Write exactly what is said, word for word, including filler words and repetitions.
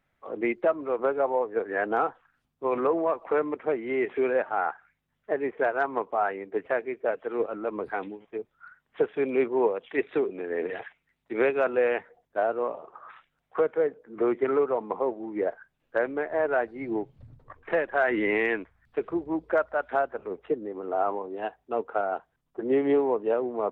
ဒီတမ်တော့ဘက်ကပေါ့ပြောပြန်နော်ဟိုလုံးဝခွဲမထွက်ရေးဆိုတဲ့ဟာအဲ့ဒီစာရမပါရင်တခြားကိစ္စသူတို့အလက်မခံဘူးသူဆက်ဆွေးနွေးဖို့တစ်စုနေတယ်ဗျဒီဘက်ကလည်းဒါတော့ခွဲထွက်လို့ကျလို့တော့မဟုတ်ဘူးဗျဒါပေမဲ့အဲ့ဒါကြီးကိုထည့်ထားရင်တခုခုကတ်တတ်ထားတယ်လို့ဖြစ်နေမလားပေါ့ဗျာနောက်ခါတမျိုးမျိုးပေါ့ဗျာဥမာ